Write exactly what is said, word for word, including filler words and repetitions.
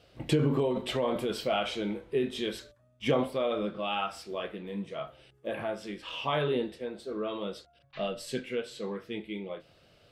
typical Torontous fashion, it just jumps out of the glass like a ninja. It has these highly intense aromas of citrus, so we're thinking like